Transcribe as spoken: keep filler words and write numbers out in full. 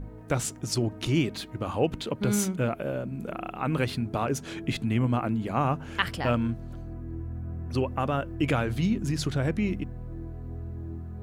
das so geht überhaupt, ob das mhm. äh, äh, anrechenbar ist. Ich nehme mal an, ja. Ach klar. Ähm, so, aber egal wie, sie ist total happy.